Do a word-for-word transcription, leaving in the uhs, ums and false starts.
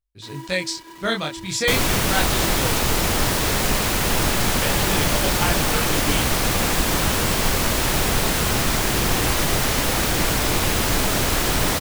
And thanks very much. Be safe and practice. Mentioned it a couple times during the week.